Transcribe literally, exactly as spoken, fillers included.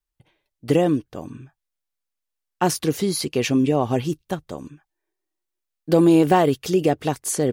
drömt om. Astrofysiker som jag har hittat dem. De är verkliga platser